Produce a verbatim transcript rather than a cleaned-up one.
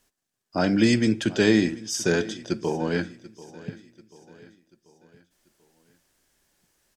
"I'm leaving today," said the boy.